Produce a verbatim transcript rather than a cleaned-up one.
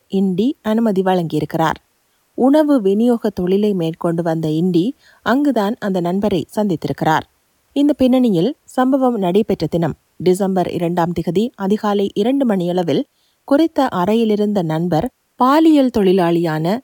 Indie அனுமதி வழங்கியிருக்கிறார். உணவு விநியோக தொழிலை மேற்கொண்டு வந்த இண்டி அங்குதான் அந்த நண்பரை சந்தித்திருக்கிறார். இந்த பின்னணியில் சம்பவம் நடைபெற்ற தினம் டிசம்பர் இரண்டாம் திகதி அதிகாலை இரண்டு மணியளவில் குறித்த அறையிலிருந்த நண்பர் பாலியல் தொழிலாளியான